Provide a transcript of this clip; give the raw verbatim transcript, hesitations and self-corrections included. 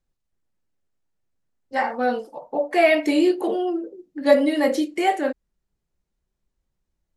Dạ vâng, ok em thấy cũng gần như là chi tiết rồi.